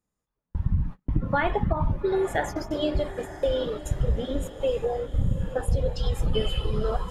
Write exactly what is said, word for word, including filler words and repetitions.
Why the populace associated with sales to these pagan festivities is not